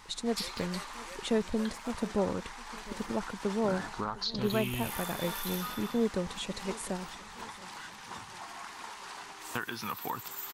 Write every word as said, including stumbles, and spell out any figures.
Just another spring, which opened not a board, but a block of the wall, and he went out by that opening, leaving the door to shut of itself. There isn't a fourth.